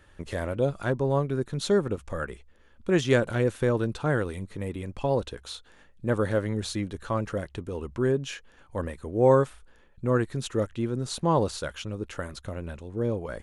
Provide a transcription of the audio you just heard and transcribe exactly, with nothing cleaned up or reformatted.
In Canada, I belong to the Conservative Party, but as yet I have failed entirely in Canadian politics, never having received a contract to build a bridge or make a wharf, nor to construct even the smallest section of the Transcontinental Railway.